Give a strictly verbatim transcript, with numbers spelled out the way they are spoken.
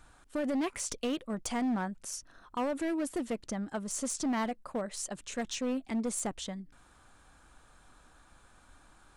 For the next eight or ten months, Oliver was the victim of a systematic course of treachery and deception.